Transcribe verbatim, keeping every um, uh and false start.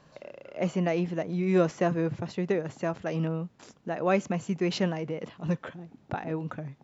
as in like if like you yourself you frustrated yourself like you know like why is my situation like that I want to cry but I won't cry